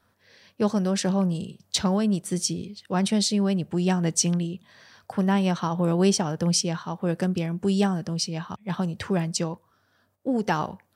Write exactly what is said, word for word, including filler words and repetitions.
有很多时候你成为你自己完全是因为你不一样的经历，苦难也好，或者微小的东西也好，或者跟别人不一样的东西也好，然后你突然就悟到